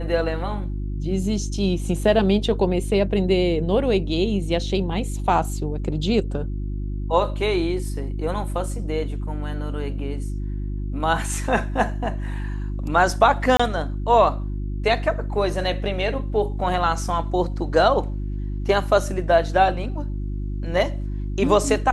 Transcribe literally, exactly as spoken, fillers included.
aprender alemão? Desisti. Sinceramente, eu comecei a aprender norueguês e achei mais fácil, acredita? O que isso? Eu não faço ideia de como é norueguês, mas mas bacana. Ó, tem aquela coisa, né? Primeiro, por, com relação a Portugal, tem a facilidade da língua, né? E você tá